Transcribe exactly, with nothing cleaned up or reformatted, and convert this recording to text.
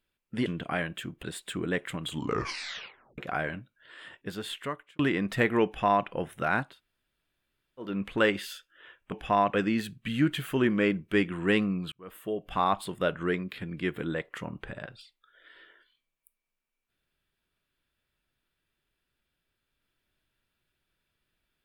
The iron two plus two electrons less like iron is a structurally integral part of that, held in place apart by these beautifully made big rings where four parts of that ring can give electron pairs.